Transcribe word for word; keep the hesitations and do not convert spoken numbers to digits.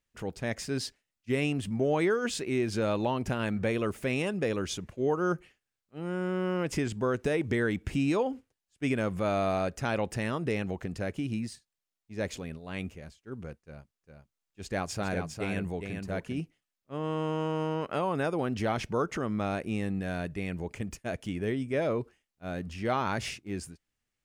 Central Texas. James Moyers is a longtime Baylor fan, Baylor supporter. Uh, it's his birthday. Barry Peel. Speaking of uh, Titletown, Danville, Kentucky, he's he's actually in Lancaster, but uh, uh, just outside, just outside of Danville, of Danville Kentucky. Uh, oh, another one, Josh Bertram uh, in uh, Danville, Kentucky. There you go. Uh, Josh is the